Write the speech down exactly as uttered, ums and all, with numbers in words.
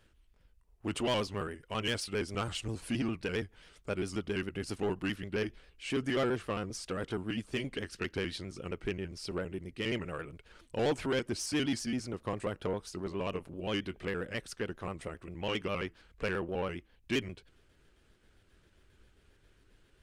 which was, Murray, on yesterday's National Field Day, that is the David Nucifora briefing day, should the Irish fans start to rethink expectations and opinions surrounding the game in Ireland? All throughout the silly season of contract talks, there was a lot of why did player X get a contract when my guy, player Y, didn't?